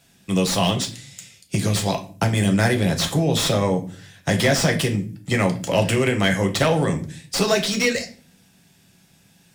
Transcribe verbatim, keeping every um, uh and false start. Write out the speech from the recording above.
of those songs. He goes, well, I mean, I'm not even at school, so I guess I can, you know, I'll do it in my hotel room. So, like, he did